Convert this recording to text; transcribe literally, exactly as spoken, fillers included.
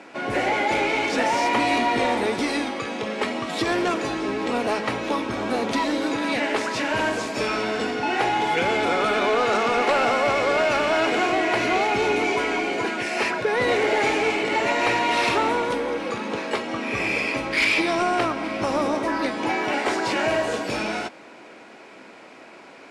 Just me and you, you know what I wanna do. It's just the